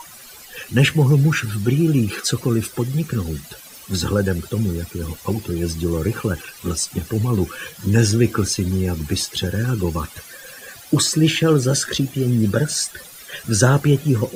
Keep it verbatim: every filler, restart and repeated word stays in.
Než mohl muž v brýlích cokoliv podniknout, vzhledem k tomu, jak jeho auto jezdilo rychle, vlastně pomalu, nezvykl si nijak bystře reagovat, uslyšel zaskřípění brzd, v zápětí ho